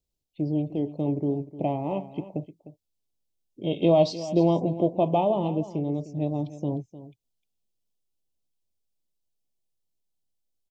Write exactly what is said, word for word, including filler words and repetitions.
fiz um intercâmbio para a África, eu acho que isso deu uma, um pouco abalada assim na nossa relação.